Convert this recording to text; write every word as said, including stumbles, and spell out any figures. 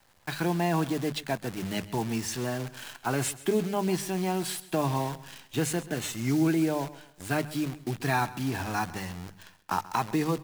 A chromého dědečka tedy nepomyslel, ale strudnomyslněl z toho, že se pes Julio zatím utrápí hladem a aby ho